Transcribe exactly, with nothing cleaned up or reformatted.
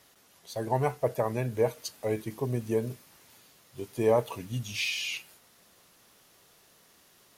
Sa grand-mère paternelle, Berthe, a été comédienne de théâtre yiddish.